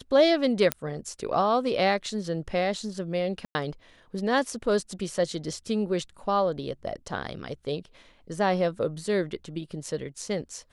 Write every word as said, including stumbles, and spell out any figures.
display of indifference to all the actions and passions of mankind was not supposed to be such a distinguished quality at that time, I think, as I have observed it to be considered since.